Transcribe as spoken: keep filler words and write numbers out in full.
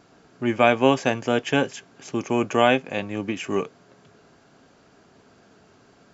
Revival Centre Church Soo Chow Drive and New Bridge Road